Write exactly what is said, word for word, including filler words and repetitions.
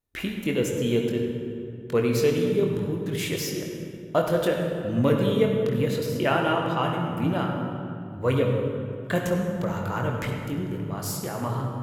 भीतिरस्ति यत् परिसरीयभूदृश्यस्य अथ च मदीयप्रियसस्यानां हानिं विना वयं कथं प्राकारभित्तिं निर्मास्यामः?